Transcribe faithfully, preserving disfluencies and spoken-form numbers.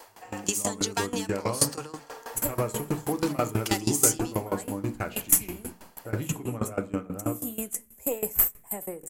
di San Giovanni Apostolo. توسط خود مذهب نور و کتاب آسمانی تشریح شد. در هیچ کدوم از ادیان رفت هید پث hefyd.